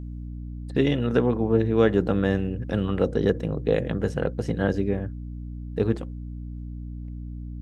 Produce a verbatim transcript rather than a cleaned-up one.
Sí, no te preocupes, igual yo también en un rato ya tengo que empezar a cocinar, así que te escucho.